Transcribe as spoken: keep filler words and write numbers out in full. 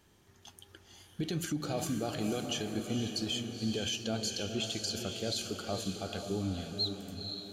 Mit dem Flughafen Bariloche befindet sich in der Stadt der wichtigste Verkehrsflughafen Patagoniens.